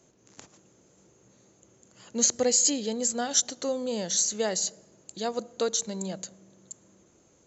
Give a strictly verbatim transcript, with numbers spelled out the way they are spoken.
ну спроси я не знаю что ты умеешь связь я вот точно нет